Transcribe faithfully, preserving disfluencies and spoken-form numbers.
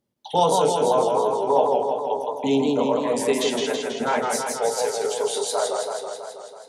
closer to our role of being in the organization that unites all sectors of society.